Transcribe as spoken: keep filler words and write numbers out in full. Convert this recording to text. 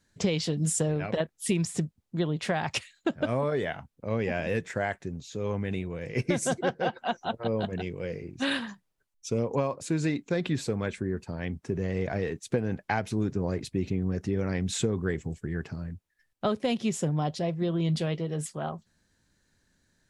So yep. that seems to really track. oh yeah. Oh yeah. It tracked in so many ways. so many ways. So, well, Susie, thank you so much for your time today. I, it's been an absolute delight speaking with you, and I am so grateful for your time. Oh, thank you so much. I've really enjoyed it as well.